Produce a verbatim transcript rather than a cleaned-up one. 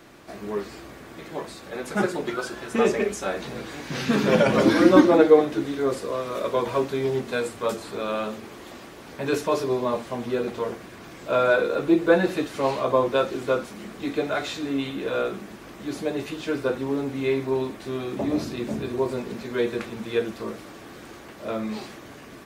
It works. It works, and it's successful because it has nothing inside. We're not going to go into details uh, about how to unit test, but uh, it is possible now from the editor. Uh, a big benefit from about that is that you can actually uh, use many features that you wouldn't be able to use if it wasn't integrated in the editor. Um,